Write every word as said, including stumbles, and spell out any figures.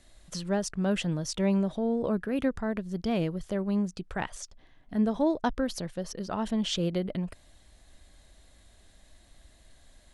rest motionless during the whole or greater part of the day with their wings depressed, and the whole upper surface is often shaded and